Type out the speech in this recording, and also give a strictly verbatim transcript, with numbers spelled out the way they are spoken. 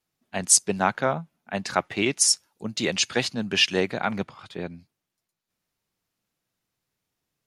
ein Spinnaker, ein Trapez und die entsprechenden Beschläge angebracht werden.